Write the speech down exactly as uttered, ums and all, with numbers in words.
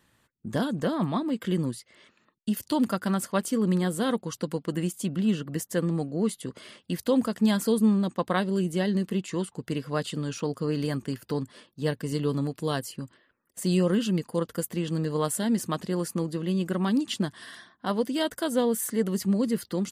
Да-да, мамой клянусь. И в том, как она схватила меня за руку, чтобы подвести ближе к бесценному гостю, и в том, как неосознанно поправила идеальную прическу, перехваченную шелковой лентой в тон ярко-зеленому платью. С ее рыжими, коротко стриженными волосами смотрелась на удивление гармонично, а вот я отказалась следовать моде в том,